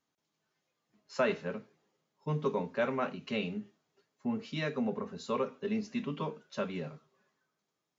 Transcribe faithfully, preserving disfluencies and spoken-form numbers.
Cypher, junto con Karma y Kane, fungía como profesor del Instituto Xavier.